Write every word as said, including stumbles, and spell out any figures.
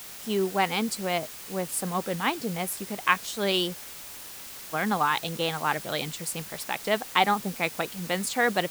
if you went into it with some open-mindedness, you could actually learn a lot and gain a lot of really interesting perspective. I don't think I quite convinced her, but if